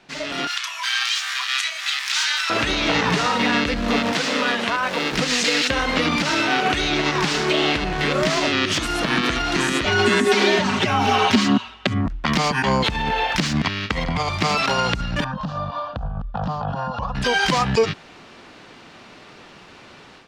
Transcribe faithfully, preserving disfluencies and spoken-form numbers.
I'm a